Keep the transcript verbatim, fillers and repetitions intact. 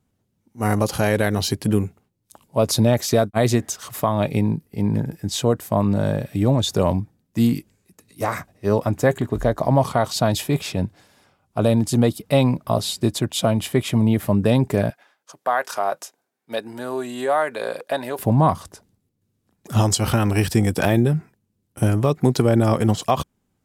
Maar wat ga je daar dan zitten doen? What's next? Ja, hij zit gevangen in, in een soort van uh, jongensdroom. Die, ja, heel aantrekkelijk. We kijken allemaal graag science fiction. Alleen het is een beetje eng als dit soort science fiction manier van denken gepaard gaat met miljarden en heel veel macht. Hans, we gaan richting het einde. Uh, wat moeten wij nou in ons acht